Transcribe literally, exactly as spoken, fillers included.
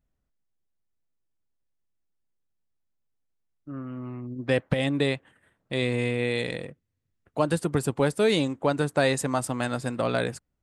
Mm, depende. eh, ¿Cuánto es tu presupuesto y en cuánto está ese más o menos en dólares?